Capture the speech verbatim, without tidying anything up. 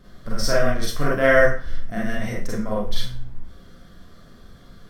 But instead I'm going to just put it there and then hit demote.